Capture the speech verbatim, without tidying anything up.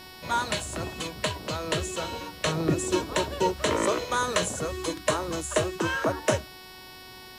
Balançando, balança, balança o popô, só balançando, balançando, vai, vai.